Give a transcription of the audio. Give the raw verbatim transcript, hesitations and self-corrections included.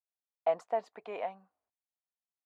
anstaltsbegæring,